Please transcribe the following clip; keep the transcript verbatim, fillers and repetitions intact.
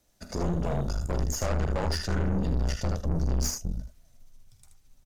Gründung war die Zahl der Baustellen in der Stadt um Dresden.